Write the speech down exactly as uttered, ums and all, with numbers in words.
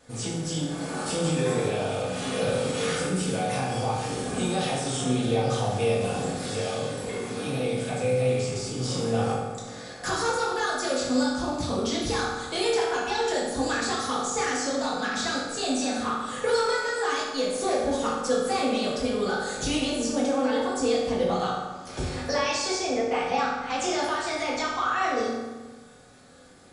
经济经济的这个呃整体来看的话，应该还是属于良好面的，比较应该大家应该有些信心啊。考号做不到就成了空头支票。刘院长把标准从马上好下修到马上渐渐好，如果慢慢来也做不好，就再没有退路了。体育原子新闻郑红拿梁芳杰台北报道。来试试你的胆量，还记得发生在彰化二林